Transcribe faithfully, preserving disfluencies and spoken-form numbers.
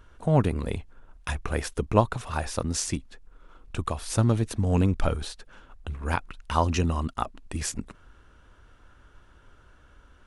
Accordingly, I placed the block of ice on the seat, took off some of its Morning Post, and wrapped Algernon up decently.